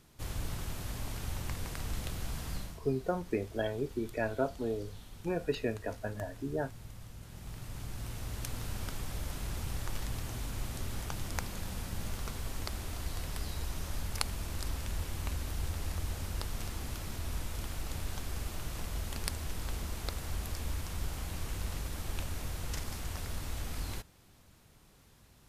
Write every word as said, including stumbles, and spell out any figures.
คุณต้องเปลี่ยนแปลงวิธีการรับมือเมื่อเผชิญกับปัญหาที่ยาก